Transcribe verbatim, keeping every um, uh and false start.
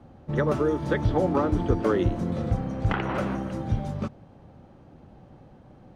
Killebrew, six home runs to three.